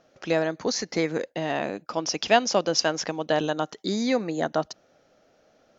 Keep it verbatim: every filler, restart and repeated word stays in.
upplever en positiv eh, konsekvens av den svenska modellen, att i och med att